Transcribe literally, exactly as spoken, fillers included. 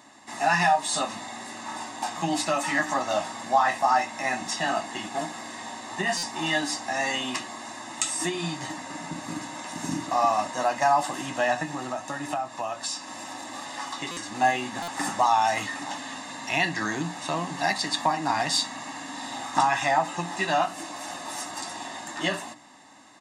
And I have some cool stuff here for the Wi-Fi antenna people. This is a feed uh, that I got off of eBay. I think it was about thirty-five bucks. It is made by Andrew, so actually it's quite nice. I have hooked it up. If